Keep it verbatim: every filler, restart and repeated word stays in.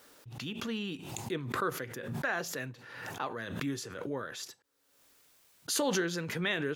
deeply imperfect at best and outright abusive at worst. Soldiers and commanders